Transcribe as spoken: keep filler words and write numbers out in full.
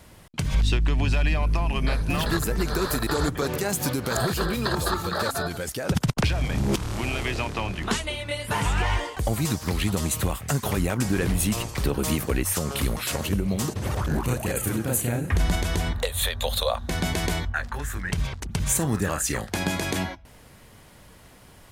Ce que vous allez entendre maintenant... Des anecdotes et dans le podcast de Pascal. Aujourd'hui, nous recevons le podcast de Pascal. Jamais vous ne l'avez entendu. Envie de plonger dans l'histoire incroyable de la musique, de revivre les sons qui ont changé le monde? Le podcast de Pascal est fait pour toi. À consommer sans modération.